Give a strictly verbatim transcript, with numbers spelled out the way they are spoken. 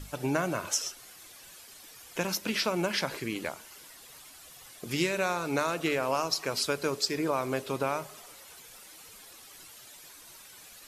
na nás. Teraz prišla naša chvíľa. Viera, nádej a láska svätého Cyrila a Metoda